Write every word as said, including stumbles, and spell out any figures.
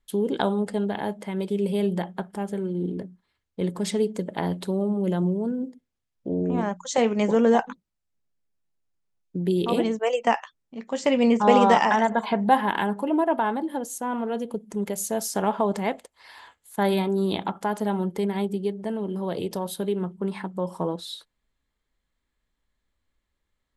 طول، او ممكن بقى تعملي اللي هي الدقة بتاعة ال- الكشري، بتبقى توم وليمون و يعني الكشري بالنسبة له دقة. هو بايه. بالنسبة لي دقة. الكشري بالنسبة لي اه، دقة انا أساسا. بحبها، انا كل مرة بعملها، بس انا المرة دي كنت مكسلة الصراحة وتعبت. فيعني قطعت ليمونتين عادي جدا، واللي هو ايه، تعصري ما تكوني حابة وخلاص.